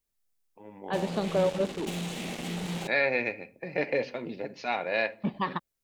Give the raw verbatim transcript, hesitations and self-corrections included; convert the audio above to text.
Un Adesso mondo. ancora uno tu. Eh, eh, fammi pensare, eh.